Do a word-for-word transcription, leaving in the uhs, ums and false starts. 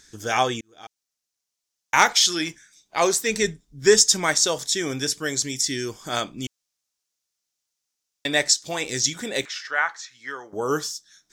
value out. Actually, I was thinking this to myself too, and this brings me to um, my next point is you can extract your worth